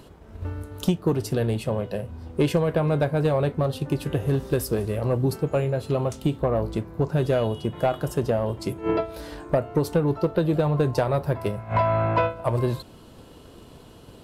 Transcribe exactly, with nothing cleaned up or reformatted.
কি করেছিলেন এই সময়টায়? এই সময়টা আমরা দেখা যায় অনেক মানুষই কিছুটা হেল্পলেস হয়ে যায়, আমরা বুঝতে পারি না আসলে আমার কি করা উচিত, কোথায় যাওয়া উচিত, কার কাছে যাওয়া উচিত। বাট প্রশ্নের উত্তরটা যদি আমাদের জানা থাকে, আমাদের